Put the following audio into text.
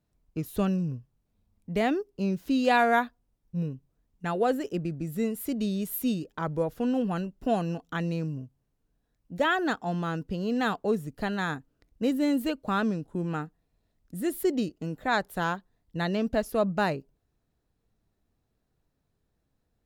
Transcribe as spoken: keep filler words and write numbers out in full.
esuon mu. Dem mfiyara mu na wɔdze ebibizin sidi yi sii aborɔfo no hɔn pon no anemu. Ghana ɔmanpanyin a odzi kan a ne dzinze Kwame Nkrumah zisidi nkrataa na ne mpɛsɔ bae.